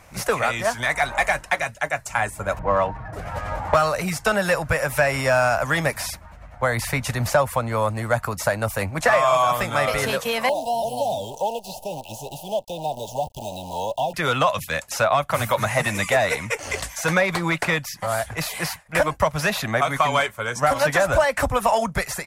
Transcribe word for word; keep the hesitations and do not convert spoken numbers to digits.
You still rap, yeah? I got, I got, I got, I got ties to that world. Well, he's done a little bit of a, uh, a remix where he's featured himself on your new record, Say Nothing, which oh, I, I think no. may be a little... Of it. Oh, no, all I just think is that if you're not doing that much rapping anymore... I do a lot of it, so I've kind of got my head in the game. So maybe we could... Right. It's, it's a bit of a proposition. Maybe I we can't can wait for this. Rap can together. I just play a couple of old bits that